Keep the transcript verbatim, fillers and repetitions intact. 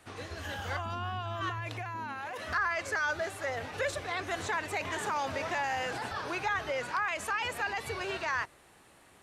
Oh my God. All right, y'all, listen. Bishop ain't finna try to take this home because we got this. All right, Saya, so let's see what he got.